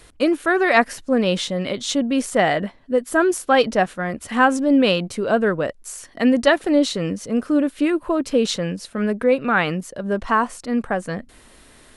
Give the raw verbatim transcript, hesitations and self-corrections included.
In further explanation, it should be said that some slight deference has been made to other wits, and the definitions include a few quotations from the great minds of the past and present.